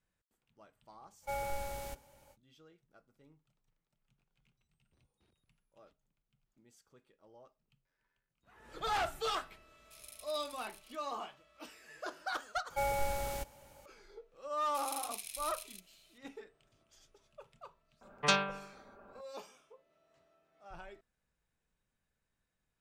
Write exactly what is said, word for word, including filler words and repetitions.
like fast, usually at the thing. I misclick it a lot. Ah, fuck! Oh my god! Oh, fucking shit! Oh, I hate.